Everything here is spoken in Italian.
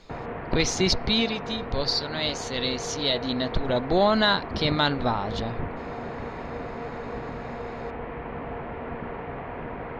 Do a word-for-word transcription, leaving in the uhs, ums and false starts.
Questi spiriti possono essere sia di natura buona che malvagia.